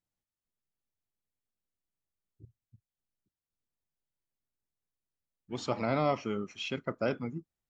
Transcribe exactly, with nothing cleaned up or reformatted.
بص، احنا هنا في في الشركه بتاعتنا دي،